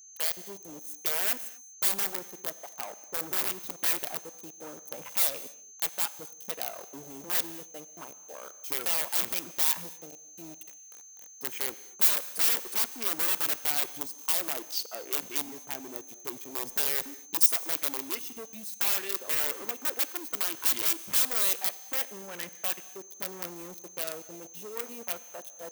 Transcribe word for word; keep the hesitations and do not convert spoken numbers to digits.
strategies and skills, they know where to get the help. They're willing to go to other people and say, hey, I've got this kiddo. Mm-hmm. What do you think might work? Sure. So I think that has been a huge For sure. Now, talk, talk to me a little bit about just highlights uh, in, in your time in education. Is there is that like an initiative you started, or, or like what, what comes to mind? I think probably at Trenton, when I started here twenty-one years ago, the majority of our special ed